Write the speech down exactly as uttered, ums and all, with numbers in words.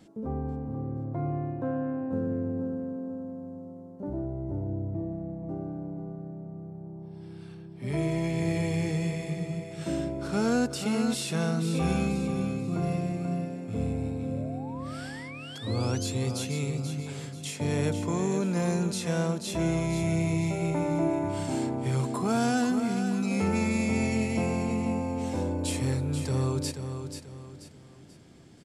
雨和天相依偎，多接近却不能交集。有关于你全都